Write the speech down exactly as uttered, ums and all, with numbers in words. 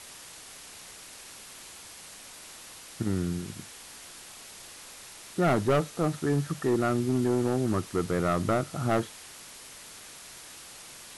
Hmm. Ya Just Dance benim çok eğlendiğim bir oyun olmamakla beraber her